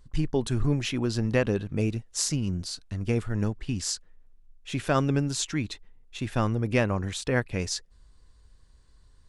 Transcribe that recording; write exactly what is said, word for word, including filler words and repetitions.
People to whom she was indebted made scenes and gave her no peace. She found them in the street. She found them again on her staircase.